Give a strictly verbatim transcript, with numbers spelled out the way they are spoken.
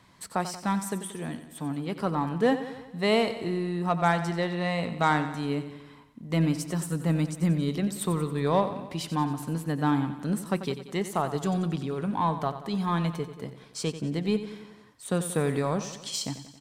Kaçtıktan kısa bir süre sonra yakalandı ve e, habercilere verdiği demeçti, aslında demeç demeyelim, soruluyor. Pişman mısınız, neden yaptınız? Hak etti, sadece onu biliyorum, aldattı, ihanet etti şeklinde bir söz söylüyor kişi.